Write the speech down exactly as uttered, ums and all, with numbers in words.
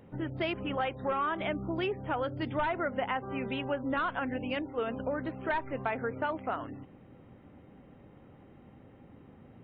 The safety lights were on, and police tell us the driver of the S U V was not under the influence or distracted by her cell phone.